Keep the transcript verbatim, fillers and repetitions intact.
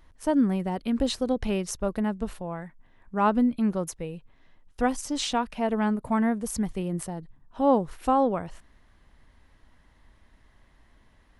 Suddenly that impish little page spoken of before, Robin Ingoldsby, thrust his shock head around the corner of the smithy, and said, "Ho, Falworth!"